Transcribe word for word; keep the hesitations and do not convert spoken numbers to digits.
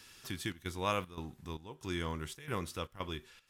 to too, because a lot of the the locally owned or state owned stuff probably